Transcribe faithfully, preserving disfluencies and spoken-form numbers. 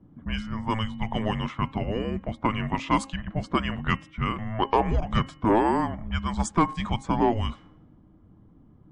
Wieś związanych z drugą wojną światową, powstaniem warszawskim i powstaniem w getcie. A mur getta, jeden z ostatnich ocalałych